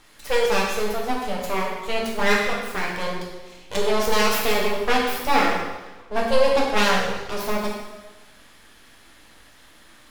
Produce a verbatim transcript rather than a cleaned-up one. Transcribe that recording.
transactions of the future through its rapid second, and he was now standing quite still, looking at the ground as though the